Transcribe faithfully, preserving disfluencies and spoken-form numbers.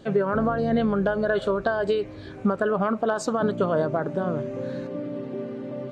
ਵਿਆਹਣ ਵਾਲਿਆਂ ਨੇ ਮੁੰਡਾ ਮੇਰਾ ਛੋਟਾ ਅਜੇ ਮਤਲਬ ਹੁਣ ਪਲੱਸ वन च होया पढ़दा वा।